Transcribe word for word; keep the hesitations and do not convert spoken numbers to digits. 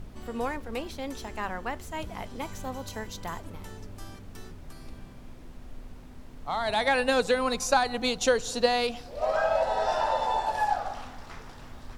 For more information, check out our website at next level church dot net. All right, I got to know, is everyone excited to be at church today?